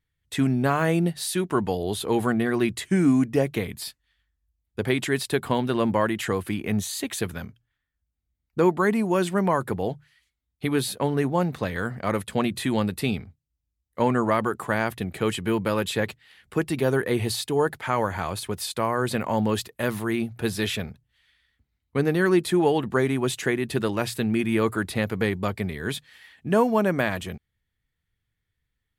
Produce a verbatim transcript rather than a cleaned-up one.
to nine Super Bowls over nearly two decades. The Patriots took home the Lombardi Trophy in six of them. Though Brady was remarkable, he was only one player out of twenty-two on the team. Owner Robert Kraft and coach Bill Belichick put together a historic powerhouse with stars in almost every position. When the nearly too old Brady was traded to the less than mediocre Tampa Bay Buccaneers, no one imagined